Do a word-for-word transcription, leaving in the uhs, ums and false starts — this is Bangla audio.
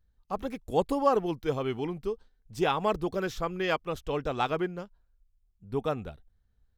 আপনাকে কতবার বলতে হবে বলুন তো যে আমার দোকানের সামনে আপনার স্টলটা লাগাবেন না? দোকানদার